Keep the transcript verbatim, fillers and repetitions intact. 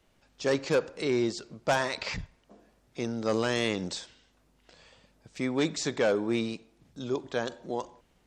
Jacob is back in the land. A few weeks ago we looked at what